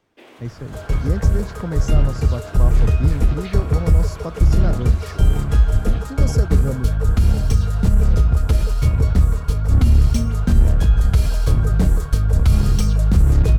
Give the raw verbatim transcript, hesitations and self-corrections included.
É isso aí. E antes de a gente começar nosso bate-papo aqui, incrível, vamos nossos patrocinadores. Se você é do ramo...